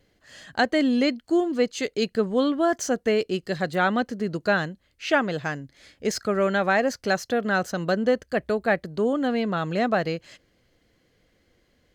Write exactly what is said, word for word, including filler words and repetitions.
ਅਤੇ ਲਿਡਕੂਮ ਵਿੱਚ ਇੱਕ ਵੁਲਵਰਥਸ ਅਤੇ ਇੱਕ ਹਜਾਮਤ ਦੀ ਦੁਕਾਨ ਸ਼ਾਮਿਲ ਹਨ। ਇਸ ਕੋਰੋਨਾ ਵਾਇਰਸ ਕਲਸਟਰ ਨਾਲ ਸੰਬੰਧਿਤ ਘੱਟੋ ਘੱਟ ਦੋ ਨਵੇਂ ਮਾਮਲਿਆਂ ਬਾਰੇ